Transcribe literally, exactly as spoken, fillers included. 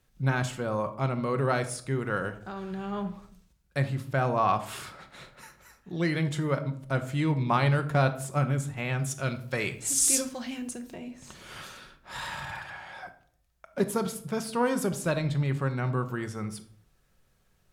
Nashville on a motorized scooter. Oh, no. And he fell off, leading to a, a few minor cuts on his hands and face. His beautiful hands and face. It's ups- the story is upsetting to me for a number of reasons.